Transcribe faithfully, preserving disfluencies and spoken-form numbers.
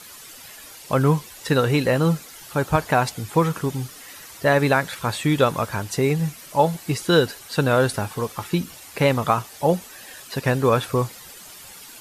Og nu til noget helt andet, for i podcasten Fotoklubben, der er vi langt fra sygdom og karantæne, og i stedet så nørdes der fotografi, kamera, og så kan du også få